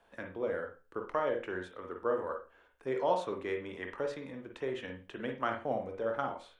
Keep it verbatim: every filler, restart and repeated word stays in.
and Blair, proprietors of the Brevoort. They also gave me a pressing invitation to make my home at their house.